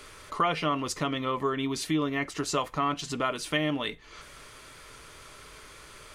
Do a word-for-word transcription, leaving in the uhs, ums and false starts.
crush on was coming over and he was feeling extra self-conscious about his family.